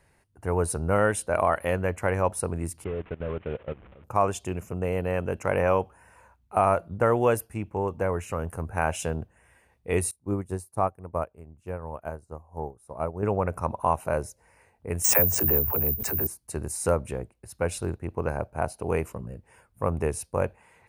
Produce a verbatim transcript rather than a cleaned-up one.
there was a nurse, the R N that tried to help some of these kids, and there was a, a college student from the A and M that tried to help. Uh, there was people that were showing compassion. It's, we were just talking about in general as a whole. So I, we don't want to come off as insensitive when it, to this to this subject, especially the people that have passed away from it, from this. But